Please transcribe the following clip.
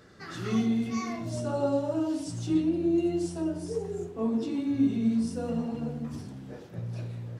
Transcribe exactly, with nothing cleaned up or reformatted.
Jesus, Jesus, oh Jesus.